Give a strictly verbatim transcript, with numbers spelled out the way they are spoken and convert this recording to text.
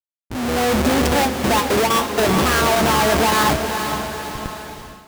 more details about Rock and how and all of that.